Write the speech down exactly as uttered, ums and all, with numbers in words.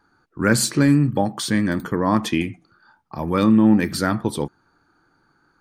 Wrestling, boxing, and karate are well-known examples of